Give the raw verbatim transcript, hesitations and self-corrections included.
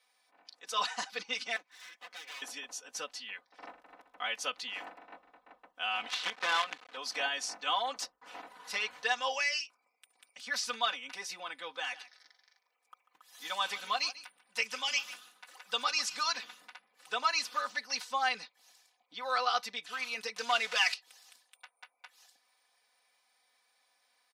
It's all happening again. It's, it's, it's up to you. Alright, it's up to you. Um, shoot down those guys. Don't take them away. Here's some money in case you want to go back. You don't want to take the money? Take the money. The money is good. The money's perfectly fine. You are allowed to be greedy and take the money back.